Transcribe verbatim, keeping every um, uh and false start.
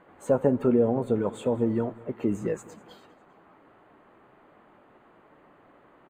certaine tolérance de leurs surveillants ecclésiastiques.